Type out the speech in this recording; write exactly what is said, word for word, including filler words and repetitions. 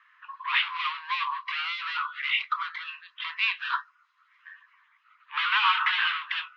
رحمه الله تعالى في حكمة جديدة منعك أن